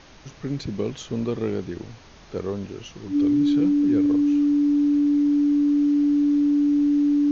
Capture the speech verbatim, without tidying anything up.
Els principals són de regadiu: taronges, hortalissa i arròs.